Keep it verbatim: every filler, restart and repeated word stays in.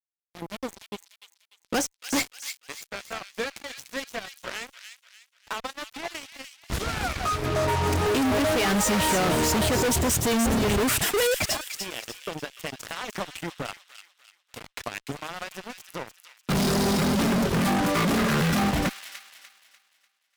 Was? Ist das auch wirklich sicher, Frank? Aber natürlich ist... Inwiefern sicher? Sicher, dass das Ding in die Luft fliegt? Hier ist unser Zentralcomputer. Der qualmt normalerweise nicht so.